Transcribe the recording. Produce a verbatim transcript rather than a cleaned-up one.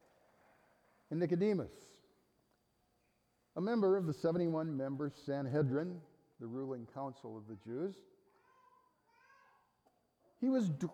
And Nicodemus, a member of the seventy-one member Sanhedrin, the ruling council of the Jews, he was